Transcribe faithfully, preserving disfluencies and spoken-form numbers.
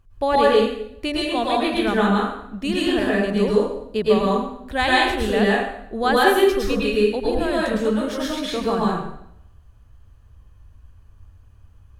পরে তিনি comedy drama দিল ধড়কনে দো এবং ক্রাইম থ্রিলার ওয়াজির ছবিতে অভিনয়ের জন্য প্রশংসিত হন।